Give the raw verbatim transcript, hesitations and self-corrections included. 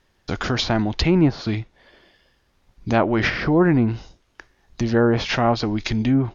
occur simultaneously. That way shortening the various trials that we can do